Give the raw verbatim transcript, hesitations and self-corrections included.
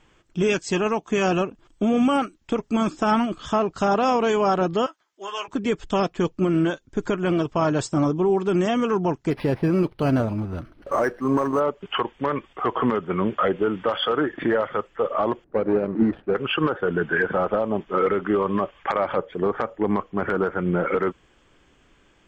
leksiyalar okuýarlar. Umuman Türkmenistanyň halkara raýwarada olarky deputat hökmünde pikirlerini paýlaşdyňyz. Bu urda nämeler bolup getýär siziň nukdaý nazaryňyzdan? Aýtylmalar Türkmen hökümetiniň aýdal daşary siýasatda alyp barýan işlerini şu meselede esasen regiona parahatçylygy saklamak meselesinde